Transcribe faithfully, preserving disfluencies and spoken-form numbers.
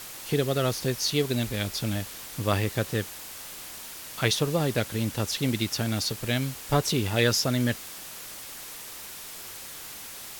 Խիրովադար աստծո եւ կներկայացնե Վահեքաթեփ Այսօրվա հայտակրի ընթացքի մի դիցայնասպրեմ բացի Հայաստանի մեր